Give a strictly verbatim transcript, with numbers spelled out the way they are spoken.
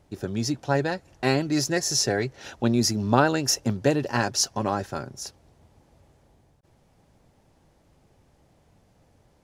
for music playback and is necessary when using MyLink's embedded apps on iPhones.